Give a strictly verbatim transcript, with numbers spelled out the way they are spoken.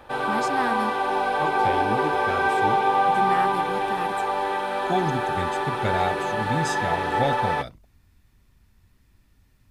Mais nada. Ok, muito obrigado, senhor. De nada e boa tarde. Com os documentos preparados, o inicial volta ao banco.